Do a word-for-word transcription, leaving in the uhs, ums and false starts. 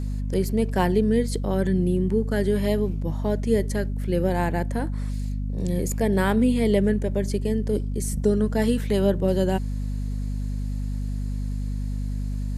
तो इसमें काली मिर्च और नींबू का जो है वो बहुत ही अच्छा फ्लेवर आ रहा था। इसका नाम ही है लेमन पेपर चिकन, तो इस दोनों का ही फ्लेवर बहुत ज़्यादा